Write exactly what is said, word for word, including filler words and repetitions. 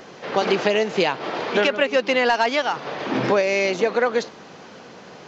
con diferencia. ¿Y qué precio tiene la gallega? Pues yo creo que